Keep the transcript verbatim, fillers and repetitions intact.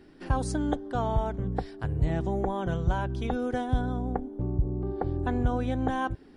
House in the garden, I never wanna lock you down. I know you're not